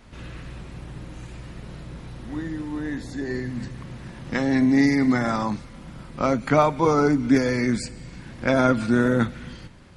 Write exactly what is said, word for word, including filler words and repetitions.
We received an email a couple of days after